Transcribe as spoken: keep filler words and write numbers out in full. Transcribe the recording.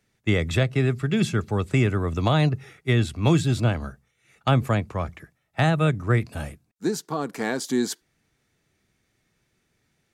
The executive producer for Theater of the Mind is Moses Znaimer. I'm Frank Proctor. Have a great night. This podcast is